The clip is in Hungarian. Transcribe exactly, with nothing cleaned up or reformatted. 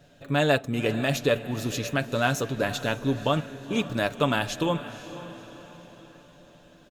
Mellett még egy mesterkurzus is megtalálsz a Tudástár Klubban Lipner Tamástól,